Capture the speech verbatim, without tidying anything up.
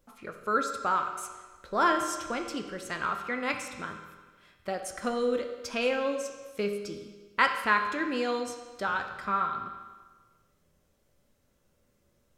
off your first box, plus twenty percent off your next month. That's code tails fifty at factor meals dot com.